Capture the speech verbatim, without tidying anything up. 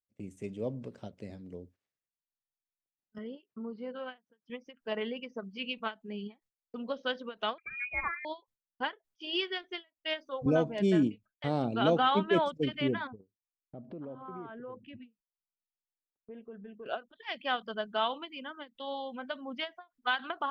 से जो अब खाते हैं हम लोग। भाई मुझे तो सच में सिर्फ करेले की सब्जी की बात नहीं है, तुमको सच बताऊं तो हर चीज ऐसे लगते है सौ गुना लौकी। बेहतर। हाँ, लौकी गांव भी में अच्छी होते थे लगती है अब ना। तो। अब तो लौकी भी हाँ अच्छी लौकी लगती भी। बिल्कुल बिल्कुल। और पता है क्या होता था गांव में थी ना मैं तो, मतलब मुझे ऐसा बाद में बाहर